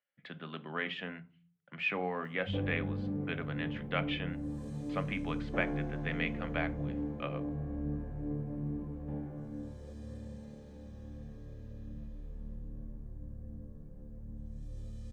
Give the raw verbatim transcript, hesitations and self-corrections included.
to deliberation. I'm sure yesterday was a bit of an introduction. Some people expected that they may come back with uh,